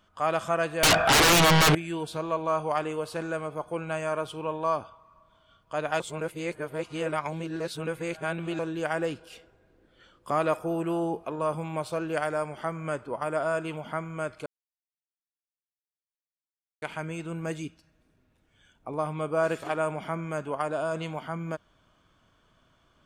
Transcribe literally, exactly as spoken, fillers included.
قال خرج علينا النبي صلى الله عليه وسلم فقلنا يا رسول الله قد عصن فيك فكي لعمل سنفيك أن بلي عليك قال قولوا اللهم صل على محمد وعلى آل محمد حميد مجيد اللهم بارك على محمد وعلى آل محمد